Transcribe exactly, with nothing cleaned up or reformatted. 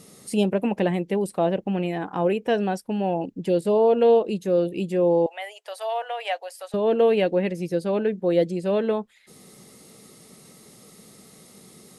Siempre como que la gente buscaba hacer comunidad. Ahorita es más como yo solo y yo, y yo medito solo y hago esto solo y hago ejercicio solo y voy allí solo.